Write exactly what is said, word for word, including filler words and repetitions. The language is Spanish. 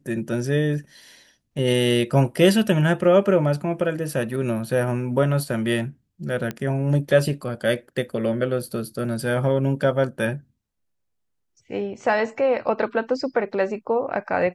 Entonces, eh, con queso también los he probado, pero más como para el desayuno, o sea, son buenos también. La verdad que son muy clásicos acá de, de Colombia los tostones, o sea, ojo, nunca falta. Sí, sabes que otro plato súper clásico acá de